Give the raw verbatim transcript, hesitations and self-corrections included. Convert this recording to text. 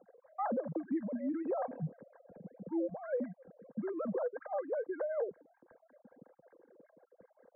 อาจจะคือที่มันนี้หรือยังรู้ไหมเรื่องนั้นกลายเป็นข่าวใหญ่ไปแล้ว